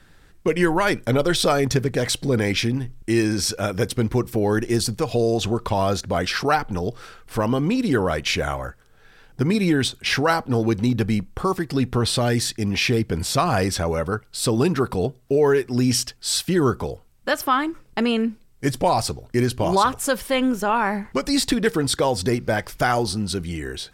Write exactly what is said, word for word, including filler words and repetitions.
But you're right. Another scientific explanation is uh, that's been put forward is that the holes were caused by shrapnel from a meteorite shower. The meteor's shrapnel would need to be perfectly precise in shape and size, however, cylindrical or at least spherical. That's fine. I mean, it's possible. It is possible. Lots of things are. But these two different skulls date back thousands of years.